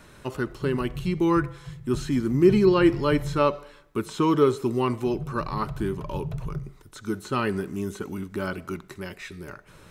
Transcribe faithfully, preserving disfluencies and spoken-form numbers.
If I play my keyboard, you'll see the MIDI light lights up, but so does the one volt per octave output. It's a good sign. That means that we've got a good connection there.